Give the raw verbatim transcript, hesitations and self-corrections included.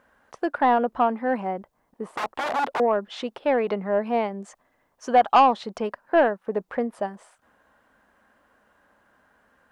to the crown upon her head, the scepter and orb she carried in her hands, so that all should take her for the princess.